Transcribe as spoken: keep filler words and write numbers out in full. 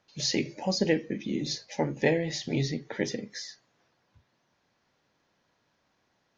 received positive reviews from various music critics.